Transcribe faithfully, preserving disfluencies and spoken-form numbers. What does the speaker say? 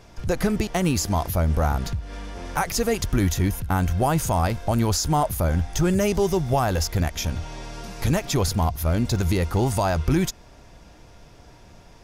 that can be any smartphone brand. Activate Bluetooth and Wi-Fi on your smartphone to enable the wireless connection. Connect your smartphone to the vehicle via Bluetooth